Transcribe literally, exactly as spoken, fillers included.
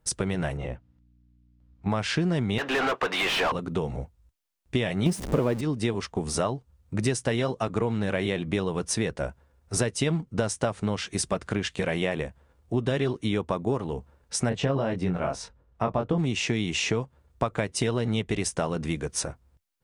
Вспоминание. Машина медленно подъезжала к дому. Пианист проводил девушку в зал, где стоял огромный рояль белого цвета, затем, достав нож из-под крышки рояля, ударил ее по горлу, сначала один раз, а потом еще и еще, пока тело не перестало двигаться.